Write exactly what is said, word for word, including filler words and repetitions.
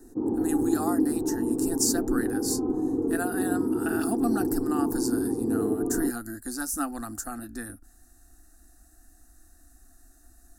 I mean, we are nature. You can't separate us. And I, and I'm, I hope I'm not coming off as a, you know, a tree hugger, because that's not what I'm trying to do.